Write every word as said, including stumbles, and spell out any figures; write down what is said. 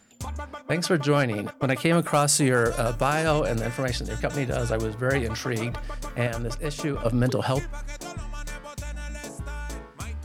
Thanks for joining. When I came across your uh, bio and the information that your company does, I was very intrigued. And this issue of mental health